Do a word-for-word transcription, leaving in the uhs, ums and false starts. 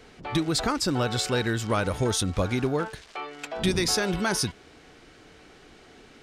Do Wisconsin legislators ride a horse and buggy to work? Do they send messages?